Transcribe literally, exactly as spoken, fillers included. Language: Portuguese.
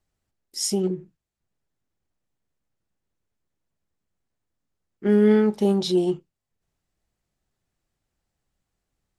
sim. Hum, entendi.